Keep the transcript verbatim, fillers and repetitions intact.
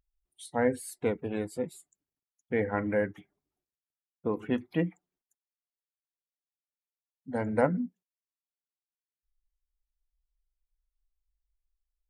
Size stabilizers three hundred to fifty. Then done.